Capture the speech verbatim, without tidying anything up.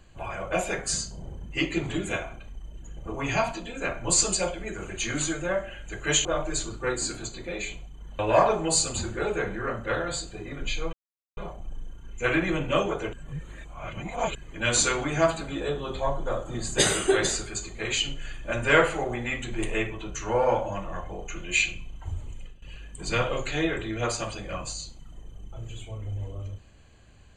bioethics. He can do that. But we have to do that. Muslims have to be there. The Jews are there. The Christians about this with great sophistication. A lot of Muslims who go there, you're embarrassed that they even showed up. They didn't even know what they're doing. You know, so we have to be able to talk about these things with great sophistication, and therefore we need to be able to draw on our whole tradition. Is that okay, or do you have something else? I'm just wondering.